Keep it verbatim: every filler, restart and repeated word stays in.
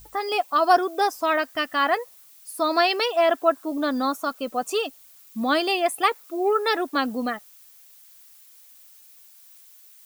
विमानले अवरुद्ध सडकका कारण समयमै एयरपोर्ट पुग्न नसकेपछि मैले यसलाई पूर्ण रूपमा गुमाएँ।